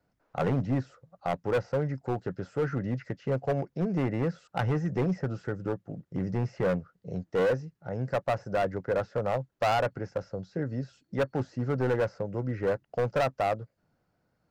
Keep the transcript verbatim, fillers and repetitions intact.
Além disso, a apuração indicou que a pessoa jurídica tinha como endereço a residência do servidor público, evidenciando, em tese, a incapacidade operacional para a prestação do serviço e a possível delegação do objeto contratado